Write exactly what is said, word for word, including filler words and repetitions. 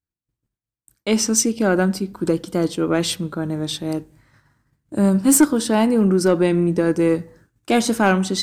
احساسی که آدم توی کودکی تجربهش میکنه و شاید حس خوشایندی اون روزا بهم میداده، گرچه فراموشش